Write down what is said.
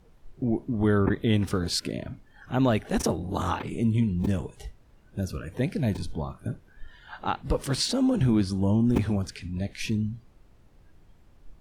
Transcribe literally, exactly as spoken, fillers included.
we're in for a scam. I'm like, that's a lie, and you know it. That's what I think, and I just block them. Uh, but for someone who is lonely, who wants connection,